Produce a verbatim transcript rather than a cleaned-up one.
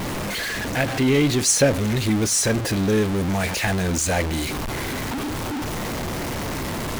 At the age of seven, he was sent to live with Moicano Zaghi.